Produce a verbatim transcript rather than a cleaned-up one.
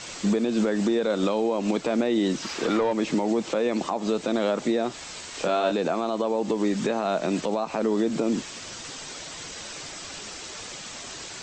بنسبة كبيرة اللي هو متميز، اللي هو مش موجود في اي محافظة تانية غير فيها. فللأمانة ده برضه بيديها انطباع حلو جدا.